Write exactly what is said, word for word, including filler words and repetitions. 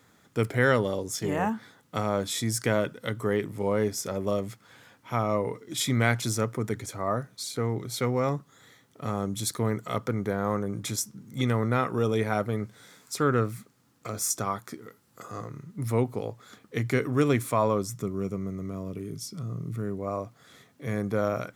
the parallels here. Yeah. Uh, she's got a great voice. I love how she matches up with the guitar so so well. Um, just going up and down and just, you know, not really having sort of a stock um, vocal. It get, really follows the rhythm and the melodies um, very well. And uh,